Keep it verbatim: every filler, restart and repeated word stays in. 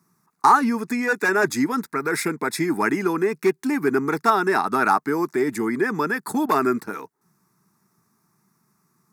આ યુવતીએ તેના જીવંત પ્રદર્શન પછી વડીલોને કેટલી વિનમ્રતા અને આદર આપ્યો તે જોઈને મને ખૂબ આનંદ થયો.